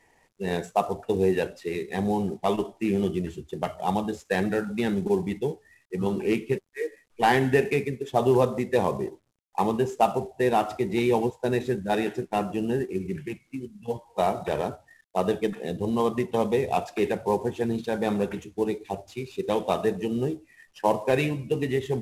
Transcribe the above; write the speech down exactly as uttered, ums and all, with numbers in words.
স্থাপত্য হয়ে যাচ্ছে, এমন কালোত্তীর্ণ জিনিস হচ্ছে। বাট আমাদের স্ট্যান্ডার্ড নিয়ে আমি গর্বিত এবং এই ক্ষেত্রে ক্লায়েন্টদেরকে কিন্তু সাধুবাদ দিতে হবে। আমাদের স্থাপত্যের আজকে যেই অবস্থানে এসে দাঁড়িয়েছে তার জন্য এই যে ব্যক্তি উদ্যোক্তা যারা, তাদেরকে ধন্যবাদ দিতে হবে। আজকে এটা প্রফেশন হিসাবে আমরা কিছু করে খাচ্ছি, সেটাও তাদের জন্যই। সরকারি উদ্যোগে যেসব